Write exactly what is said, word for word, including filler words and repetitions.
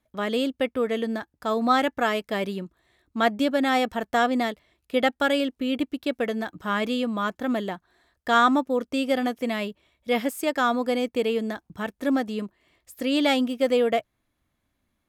വലയിൽപ്പെട്ടുഴലുന്ന കൗമാരപ്രായക്കാരിയും മദ്യപനായ ഭർത്താവിനാൽ കിടപ്പറയിൽ പീഡിപ്പിക്കപ്പെടുന്ന ഭാര്യയും മാത്രമല്ല, കാമപൂർത്തീകരണത്തിനായി രഹസ്യകാമുകനെ തിരയുന്ന ഭർതൃമതിയും സ്ത്രീലൈംഗികതയുടെ